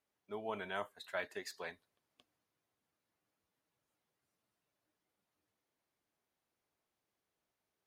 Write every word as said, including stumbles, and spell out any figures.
No one on earth has tried to explain.